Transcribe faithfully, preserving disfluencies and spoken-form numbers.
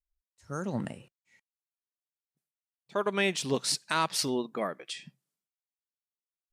Turtle Mage. Turtle Mage looks absolute garbage.